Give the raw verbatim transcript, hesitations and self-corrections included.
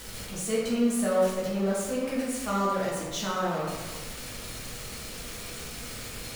He said to himself that he must think of his father as a child.